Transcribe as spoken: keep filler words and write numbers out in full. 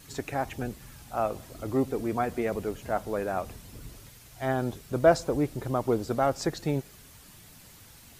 a catchment of a group that we might be able to extrapolate out. And the best that we can come up with is about sixteen